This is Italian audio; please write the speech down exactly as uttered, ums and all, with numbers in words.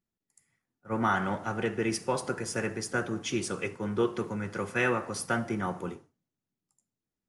Romano avrebbe risposto che sarebbe stato ucciso e condotto come trofeo a Costantinopoli.